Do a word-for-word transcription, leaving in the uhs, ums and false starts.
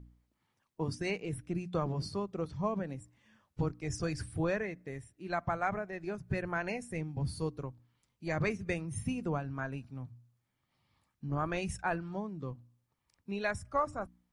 Os he escrito a vosotros jóvenes, porque sois fuertes y la palabra de Dios permanece en vosotros y habéis vencido al maligno. No améis al mundo, ni las cosas